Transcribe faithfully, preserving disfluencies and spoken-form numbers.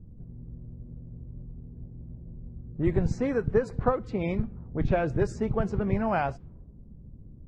You can see that this protein, which has this sequence of amino acids,